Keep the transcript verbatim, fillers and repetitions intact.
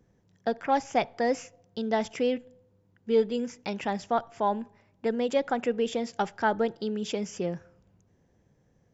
across sectors industry buildings and transport form the major contributions of carbon emissions here